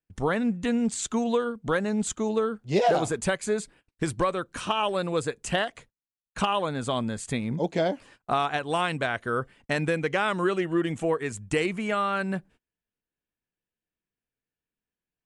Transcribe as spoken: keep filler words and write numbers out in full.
Brendan Schooler, Brennan Schooler, yeah, that was at Texas. His brother Colin was at Tech. Colin is on this team. Okay. Uh, at linebacker. And then the guy I'm really rooting for is Davion